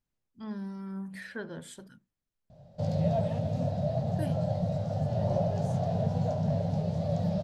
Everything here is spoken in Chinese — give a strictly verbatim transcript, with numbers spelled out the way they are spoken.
嗯，是的，是的，对。